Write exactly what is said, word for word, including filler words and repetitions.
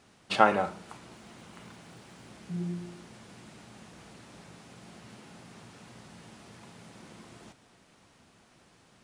China.